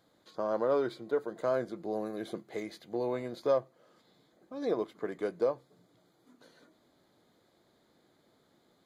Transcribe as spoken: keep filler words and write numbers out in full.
time. I know there's some different kinds of bluing. There's some paste bluing and stuff. I think it looks pretty good though.